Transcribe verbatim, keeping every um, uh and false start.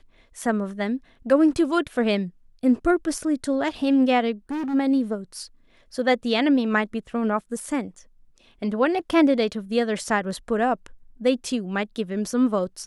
some of them going to vote for him, and purposely to let him get a good many votes, so that the enemy might be thrown off the scent. And when a candidate of the other side was put up, they too might give him some votes,